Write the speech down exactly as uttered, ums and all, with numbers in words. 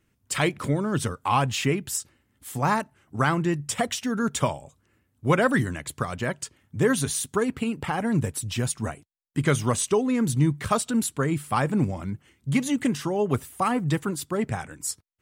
Tight corners or odd shapes? Flat, rounded, textured, or tall? Whatever your next project, there's a spray paint pattern that's just right. Because Rust-Oleum's new Custom Spray five in one gives you control with five different spray patterns.